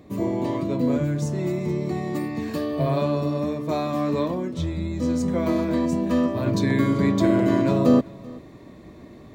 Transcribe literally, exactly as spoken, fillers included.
for the mercy of our Lord Jesus Christ unto eternal